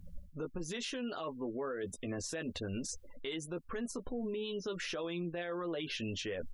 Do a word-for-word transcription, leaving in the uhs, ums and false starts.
The position of the words in a sentence is the principal means of showing their relationship.